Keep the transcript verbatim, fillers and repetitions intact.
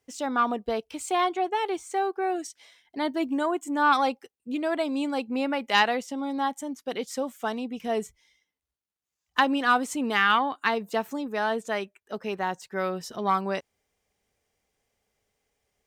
sister and mom would be like, Cassandra, that is so gross. And I'd be like, no, it's not. Like, you know what I mean? Like, me and my dad are similar in that sense, but it's so funny because, I mean, obviously now I've definitely realized, like, okay, that's gross, along with